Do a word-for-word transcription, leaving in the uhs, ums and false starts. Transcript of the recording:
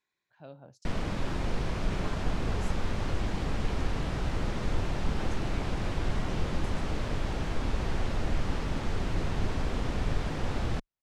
co-host.